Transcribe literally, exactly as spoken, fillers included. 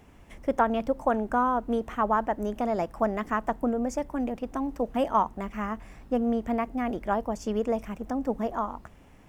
คือตอนนี้ทุกคนก็มีภาวะแบบนี้กันหลายๆคนนะคะแต่คุณนุชไม่ใช่คนเดียวที่ต้องถูกให้ออกนะคะยังมีพนักงานอีกร้อยกว่าชีวิตเลยค่ะที่ต้องถูกให้ออก